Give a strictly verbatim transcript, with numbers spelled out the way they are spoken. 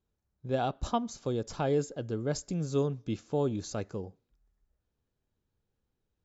There are pumps for your tyres at the resting zone before you cycle.